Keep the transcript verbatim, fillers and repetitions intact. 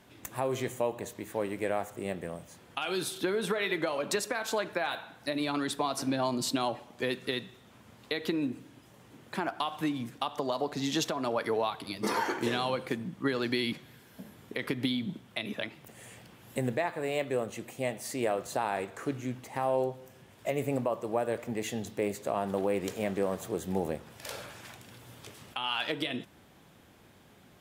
How was your focus before you get off the ambulance? I was, I was ready to go. A dispatch like that, any unresponsive male in the snow, it, it, it can kind of up the, up the level because you just don't know what you're walking into. You know, it could really be, it could be anything. In the back of the ambulance, you can't see outside. Could you tell anything about the weather conditions based on the way the ambulance was moving? Uh, again,